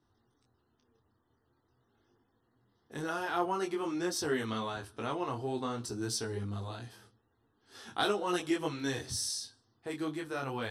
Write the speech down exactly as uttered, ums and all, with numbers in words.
And I, I want to give them this area of my life, but I want to hold on to this area of my life. I don't want to give them this. Hey, go give that away.